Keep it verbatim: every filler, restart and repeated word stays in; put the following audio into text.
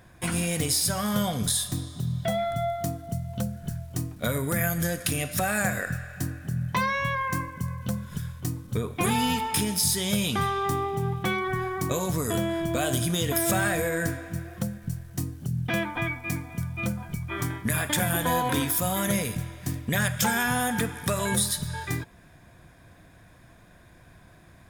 Any songs around the campfire, but we can sing over by the humidifier. Not trying to be funny, not trying to boast.